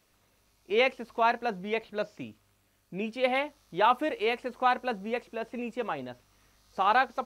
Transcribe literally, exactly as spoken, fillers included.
ए x square plus B x plus सी नीचे है, या फिर ए x square plus B x plus सी नीचे माइनस, सारा सब